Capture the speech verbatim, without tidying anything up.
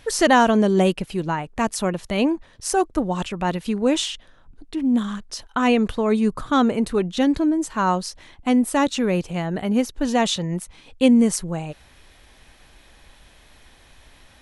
Or sit out on the lake if you like, that sort of thing. Soak the water butt if you wish. But do not, I implore you, come into a gentleman's house and saturate him and his possessions in this way.